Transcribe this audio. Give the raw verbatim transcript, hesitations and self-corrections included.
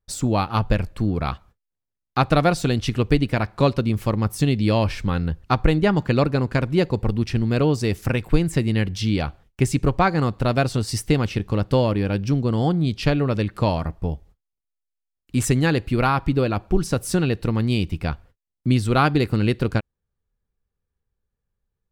sua apertura. Attraverso l'enciclopedica raccolta di informazioni di Oshman, apprendiamo che l'organo cardiaco produce numerose frequenze di energia che si propagano attraverso il sistema circolatorio e raggiungono ogni cellula del corpo. Il segnale più rapido è la pulsazione elettromagnetica, misurabile con l'elettrocardiografia.